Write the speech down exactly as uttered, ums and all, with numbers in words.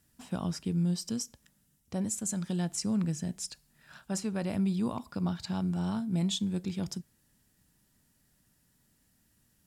dafür ausgeben müsstest, dann ist das in Relation gesetzt. Was wir bei der M B U auch gemacht haben, war, Menschen wirklich auch zu